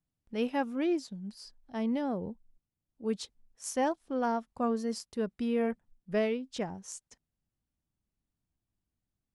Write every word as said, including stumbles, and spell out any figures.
They have reasons, I know, which self-love causes to appear very just.